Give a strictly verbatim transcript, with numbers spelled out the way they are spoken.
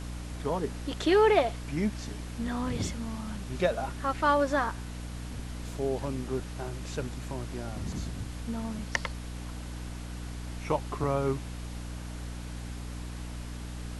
Got it. You killed it. Beauty. Nice one. You get that? How far was that? four hundred seventy-five yards. Nice. Shot crow.